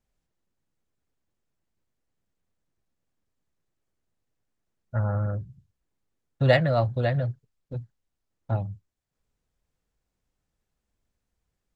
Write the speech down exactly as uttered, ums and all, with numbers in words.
À, tôi đoán được không? Tôi đoán được. Ờ.